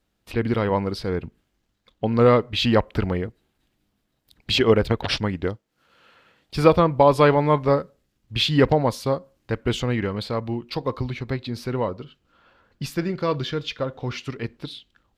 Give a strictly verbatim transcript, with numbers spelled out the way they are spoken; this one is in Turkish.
Eğitilebilir hayvanları severim. Onlara bir şey yaptırmayı, bir şey öğretmek hoşuma gidiyor. Ki zaten bazı hayvanlar da bir şey yapamazsa depresyona giriyor. Mesela bu çok akıllı köpek cinsleri vardır. İstediğin kadar dışarı çıkar, koştur, ettir.